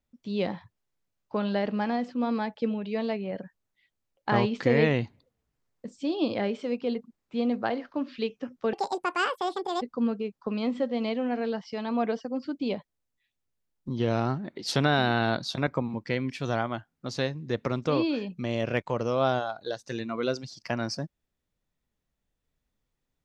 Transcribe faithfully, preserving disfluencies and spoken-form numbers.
tía, con la hermana de su mamá que murió en la guerra. Ahí Ok. se ve, sí, ahí se ve que él tiene varios conflictos porque el papá se deja entrever como que comienza a tener una relación amorosa con su tía. Ya, Y suena, suena como que hay mucho drama. No sé, de pronto sí, me recordó a las telenovelas mexicanas, ¿eh?